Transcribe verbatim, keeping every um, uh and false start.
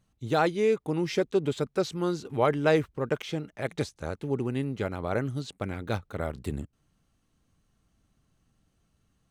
یہِ آیہِ کنۄہ شیتھ تہٕ دُستتھَ منٛز وائلڈ لائف پروٹیکشن ایکٹس تحت وُڑوٕنٮ۪ن جاناوارن ہٕنٛز پناہ گاہ قرار دِنہٕ۔